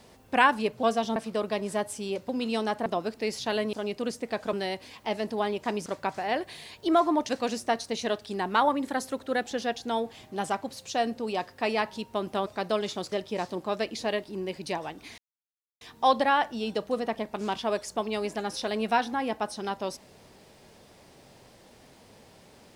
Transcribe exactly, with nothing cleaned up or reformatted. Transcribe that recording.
prawie poza zarząd trafi do organizacji pół miliona tradowych, to jest szalenie na stronie turystyka kropka com, ewentualnie kamiz kropka pe el i mogą oczywiście wykorzystać te środki na małą infrastrukturę przyrzeczną, na zakup sprzętu, jak kajaki, pontonka, Dolny Śląsk, delki ratunkowe i szereg innych działań. Odra i jej dopływy, tak jak pan marszałek wspomniał, jest dla nas szalenie ważna. Ja patrzę na to